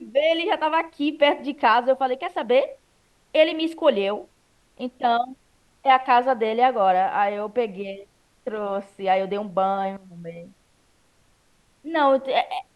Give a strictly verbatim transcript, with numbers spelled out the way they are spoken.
Ele já estava aqui perto de casa. Eu falei, quer saber? Ele me escolheu. Então, é a casa dele agora. Aí eu peguei, trouxe, aí eu dei um banho. Também. Não,